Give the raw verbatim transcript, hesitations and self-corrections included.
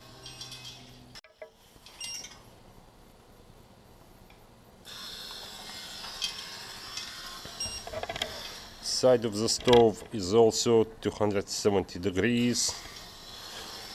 Side of the stove is also two hundred seventy degrees.